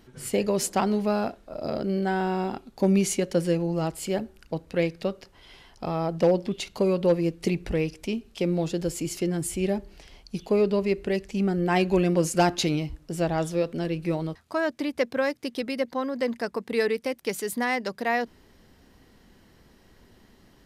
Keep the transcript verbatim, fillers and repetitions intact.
Сега останува на комисијата за евалуација од проектот да одлучи кој од овие три проекти ќе може да се isfinansira и кој од овие проекти има најголемо значење за развојот на регионот. Кој од трите проекти ќе биде понуден како приоритет ќе се знае до крајот